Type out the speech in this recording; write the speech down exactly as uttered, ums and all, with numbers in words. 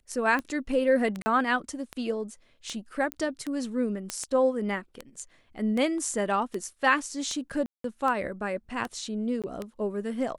So after Peter had gone out to the fields, she crept up to his room and stole the napkins, and then set off as fast as she could to the fire by a path she knew of over the hill.